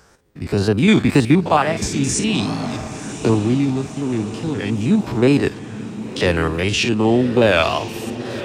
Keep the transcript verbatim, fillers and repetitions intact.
Because of you, because you bought X C C, the Wheel of Serial Killer, and you created generational wealth.